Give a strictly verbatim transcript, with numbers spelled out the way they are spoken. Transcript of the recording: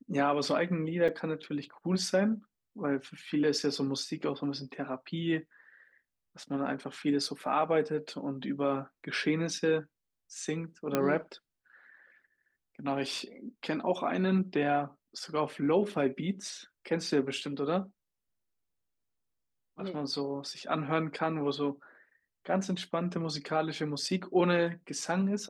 Ja, aber so eigene Lieder kann natürlich cool sein, weil für viele ist ja so Musik auch so ein bisschen Therapie, dass man einfach vieles so verarbeitet und über Geschehnisse singt oder Mhm. rappt. Genau, ich kenne auch einen, der sogar auf Lo-Fi-Beats, kennst du ja bestimmt, oder? Was Nee. man so sich anhören kann, wo so ganz entspannte musikalische Musik ohne Gesang ist,